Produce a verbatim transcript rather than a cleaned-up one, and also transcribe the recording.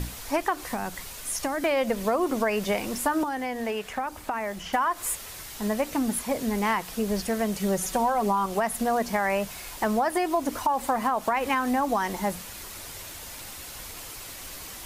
Pickup truck started road raging. Someone in the truck fired shots, and the victim was hit in the neck. He was driven to a store along West Military and was able to call for help. Right now, no one has